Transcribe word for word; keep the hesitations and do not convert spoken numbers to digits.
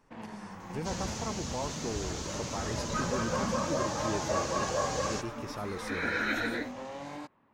Δεν θα τα φορά που πάω στο, στο Παρίσι και γενικά στην κεντρική Ευρώπη, γιατί έχει και σε άλλες